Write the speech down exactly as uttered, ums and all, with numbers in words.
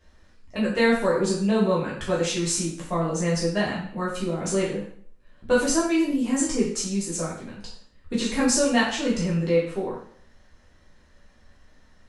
and that therefore it was of no moment whether she received the Farlow's answer then or a few hours later. But for some reason he hesitated to use this argument, which had come so naturally to him the day before.